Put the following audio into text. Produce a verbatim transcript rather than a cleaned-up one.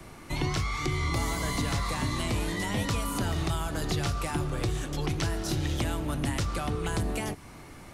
멀어져가 내 나에게서 멀어져가 왜 우리 마치 영원할 것만 같아